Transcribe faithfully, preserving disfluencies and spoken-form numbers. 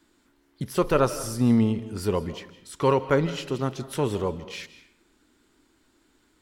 I co teraz z nimi zrobić? Skoro pędzić, to znaczy co zrobić?